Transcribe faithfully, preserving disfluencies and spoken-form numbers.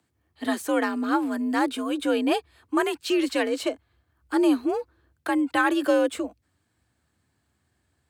રસોડામાં વંદા જોઈ જોઈને મને ચીડ ચડે છે અને હું કંટાળી ગયો છું.